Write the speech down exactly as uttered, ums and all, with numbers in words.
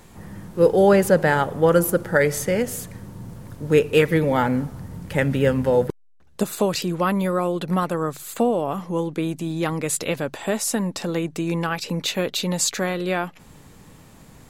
We're always about what is the process where everyone can be involved. The forty-one-year-old mother of four will be the youngest ever person to lead the Uniting Church in Australia.